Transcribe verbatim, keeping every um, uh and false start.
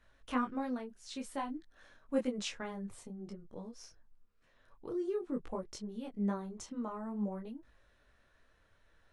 Count more lengths, she said, with entrancing dimples. Will you report to me at nine tomorrow morning?